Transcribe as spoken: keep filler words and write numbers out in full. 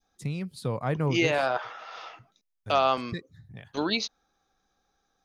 team. So I know. Yeah. This. Um, yeah. Breece